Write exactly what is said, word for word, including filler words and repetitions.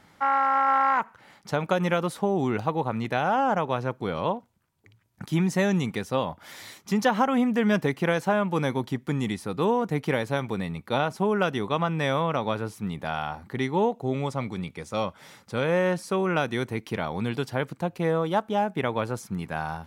잠깐이라도 소울하고 갑니다 라고 하셨고요. 김세은님께서 진짜 하루 힘들면 데키라에 사연 보내고 기쁜 일 있어도 데키라에 사연 보내니까 소울라디오가 맞네요 라고 하셨습니다. 그리고 공오삼구님께서 저의 소울라디오 데키라 오늘도 잘 부탁해요 얍얍이라고 하셨습니다.